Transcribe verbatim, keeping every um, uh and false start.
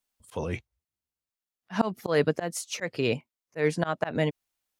Hopefully. Hopefully, but that's tricky. There's not that many